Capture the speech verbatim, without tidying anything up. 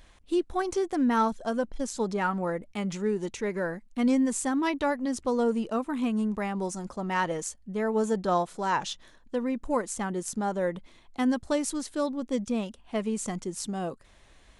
He pointed the mouth of the pistol downward and drew the trigger, and in the semi-darkness below the overhanging brambles and clematis there was a dull flash. The report sounded smothered, and the place was filled with the dank, heavy-scented smoke.